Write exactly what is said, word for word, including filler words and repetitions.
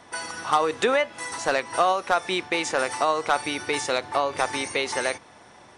how we do it. Select all, copy, paste, select all, copy, paste, select all, copy, paste, select